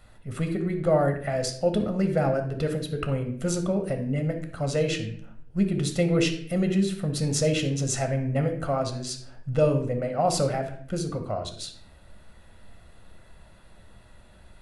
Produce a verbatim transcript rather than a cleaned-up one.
If we could regard as ultimately valid the difference between physical and mnemic causation, we could distinguish images from sensations as having mnemic causes, though they may also have physical causes.